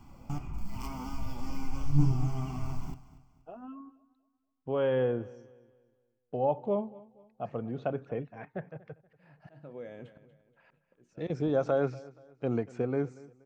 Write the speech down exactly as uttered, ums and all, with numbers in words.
Ah, pues poco. Aprendí a usar Excel. Bueno, Sí, sí, ya sabes, el Excel es